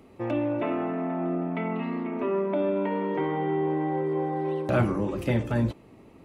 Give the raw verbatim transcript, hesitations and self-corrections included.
Overall, I campaigned